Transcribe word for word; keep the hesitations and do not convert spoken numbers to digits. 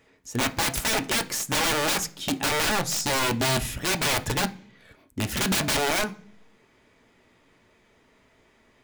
C'est la plateforme X d'Elon Musk qui annonce euh, des frais d'entrée, des frais d'abonnement